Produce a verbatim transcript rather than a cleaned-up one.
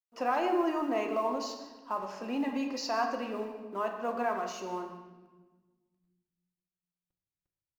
Trije miljoen Nederlanners hawwe ferline wike saterdei nei it programma sjoen.